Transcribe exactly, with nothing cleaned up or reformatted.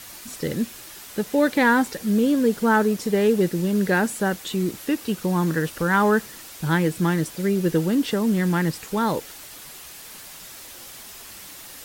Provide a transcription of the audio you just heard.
The forecast, mainly cloudy today with wind gusts up to fifty kilometers per hour. The high is minus three with a wind chill near minus twelve.